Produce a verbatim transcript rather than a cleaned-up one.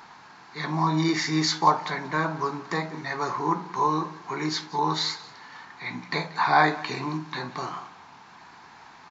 M O E Sea Sports Centre, Boon Teck Neighbourhood Police Post and Teck Hai Keng Temple.